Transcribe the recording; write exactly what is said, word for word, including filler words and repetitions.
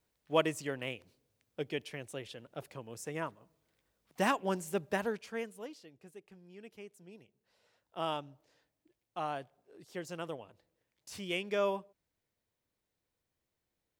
What is your name? A good translation of Como se llamo. That one's the better translation because it communicates meaning. Um, uh, here's another one. Tiengo